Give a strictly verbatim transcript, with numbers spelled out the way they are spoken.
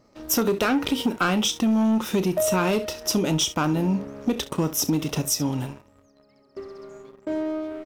Zur gedanklichen Einstimmung für die Zeit zum Entspannen mit Kurzmeditationen.